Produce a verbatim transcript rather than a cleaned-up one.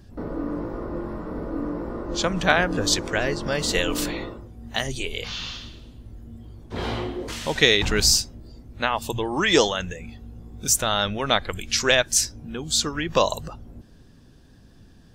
Sometimes I surprise myself. Ah, yeah. Okay, Idris. Now for the real ending. This time we're not gonna be trapped. No siree, Bob.